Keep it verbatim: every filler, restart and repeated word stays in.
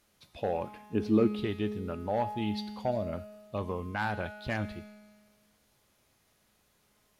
Port is located in the northeast corner of Oneida County.